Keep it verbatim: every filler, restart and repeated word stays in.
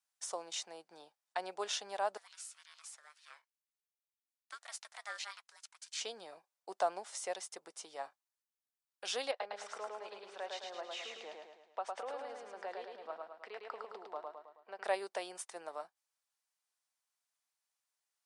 солнечные дни. Они больше не радовались, свирели соловья. Попросту продолжали плыть по течению, утонув в серости бытия. Жили они в скромной и невзрачной лачуге, построенной из многолетнего крепкого дуба, на краю таинственного